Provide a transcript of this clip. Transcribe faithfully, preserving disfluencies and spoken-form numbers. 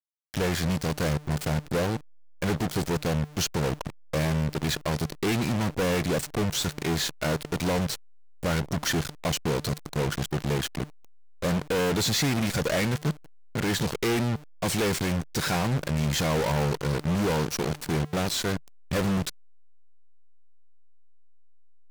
Ik lees ze niet altijd, maar vaak wel. En het boek dat wordt dan besproken. En er is altijd één iemand bij die afkomstig is uit het land waar het boek zich afspeelt, dat gekozen is door de leesclub. En uh, dat is een serie die gaat eindigen. Er is nog één aflevering te gaan en die zou al uh, nu al zo ongeveer plaats uh, hebben moeten